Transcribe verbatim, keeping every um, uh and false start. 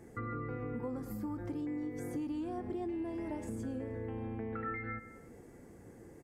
Голос утренний в серебряной росе.